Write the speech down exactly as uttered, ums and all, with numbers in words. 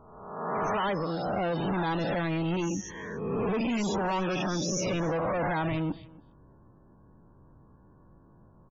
driver of humanitarian need, looking into longer-term sustainable programming